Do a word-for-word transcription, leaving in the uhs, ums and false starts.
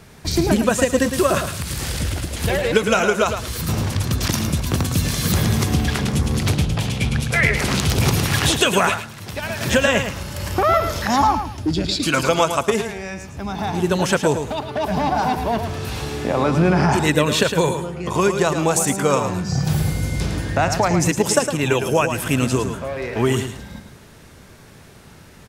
Il passait à côté de toi. Le v'là, le v'là. Je te vois. Je l'ai. Tu l'as vraiment attrapé? Il est dans mon chapeau. Il est dans le chapeau. Regarde-moi ses cornes. C'est pour ça qu'il est le roi des frinosomes. Oui.